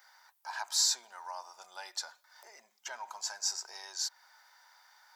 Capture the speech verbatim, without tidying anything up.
perhaps sooner rather than later. In general consensus is